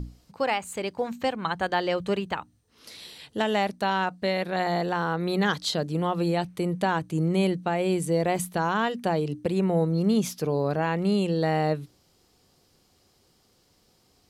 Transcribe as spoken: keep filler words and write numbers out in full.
ancora essere confermata dalle autorità. L'allerta per la minaccia di nuovi attentati nel paese resta alta. Il primo ministro Ranil